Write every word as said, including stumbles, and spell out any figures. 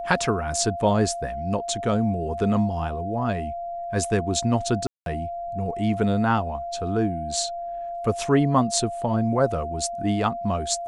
Hatteras advised them not to go more than a mile away, as there was not a day nor even an hour to lose, for three months of fine weather was the utmost